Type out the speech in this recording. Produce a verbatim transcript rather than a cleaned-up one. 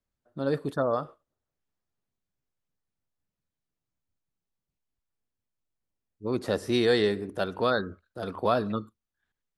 No lo había escuchado, ¿ah? Pucha, sí, oye, tal cual, tal cual, ¿no?